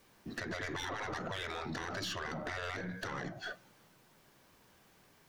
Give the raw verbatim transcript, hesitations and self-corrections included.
che derivavano da quelle montate sulla L-Type.